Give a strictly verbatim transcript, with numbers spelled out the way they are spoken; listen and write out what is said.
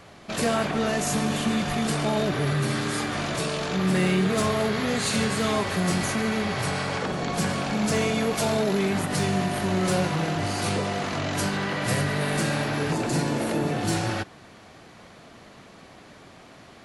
God bless and keep you always. May your wishes all come true. May you always do for others and let others do for you.